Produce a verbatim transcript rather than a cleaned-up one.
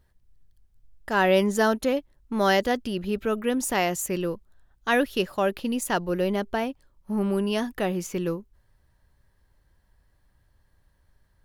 Current যাওঁতে মই এটা টিভি প্ৰগ্ৰেম চাই আছিলো আৰু শেষৰখিনি চাবলৈ নাপাই হুমুনিয়াহ কাঢ়িছিলোঁ।